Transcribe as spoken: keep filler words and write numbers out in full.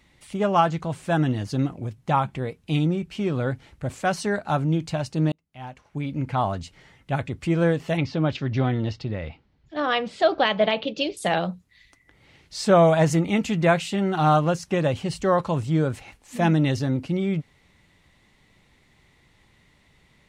Theological Feminism with Doctor Amy Peeler, Professor of New Testament at Wheaton College. Doctor Peeler, thanks so much for joining us today. Oh, I'm so glad that I could do so. So as an introduction, uh, let's get a historical view of feminism. Can you